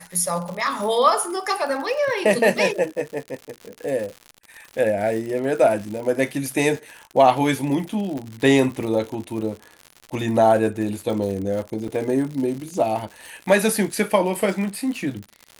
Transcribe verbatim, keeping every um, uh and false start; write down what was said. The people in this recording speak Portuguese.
o pessoal come arroz no café da manhã e tudo bem. É, é, aí é verdade, né? Mas é que eles têm o arroz muito dentro da cultura culinária deles também, né? Uma coisa até meio, meio bizarra. Mas assim, o que você falou faz muito sentido.